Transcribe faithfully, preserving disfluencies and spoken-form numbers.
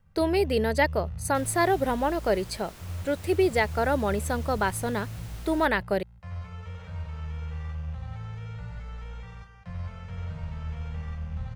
ତୁମେ ଦିନଯାକ ସଂସାର ଭ୍ରମଣ କରିଛ, ପୃଥିବୀଯାକର ମଣିଷଙ୍କ ବାସନା ତୁମ ନାକରେ ।